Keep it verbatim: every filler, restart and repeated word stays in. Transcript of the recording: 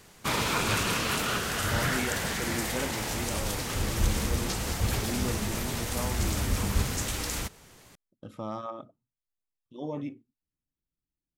فهو دي